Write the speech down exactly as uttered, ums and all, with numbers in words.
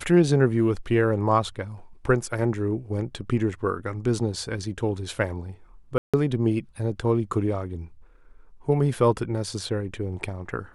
After his interview with Pierre in Moscow, Prince Andrew went to Petersburg on business, as he told his family, but really to meet Anatoly Kuryagin, whom he felt it necessary to encounter.